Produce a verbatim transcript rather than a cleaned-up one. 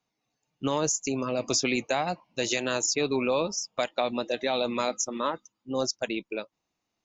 No estima la possibilitat de generació d'olors perquè el material emmagatzemat no és perible.